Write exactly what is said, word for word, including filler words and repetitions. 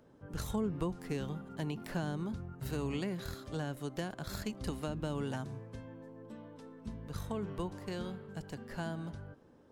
בכל בוקר אני קם והולך לעבודה הכי טובה בעולם. בכל בוקר אתה קם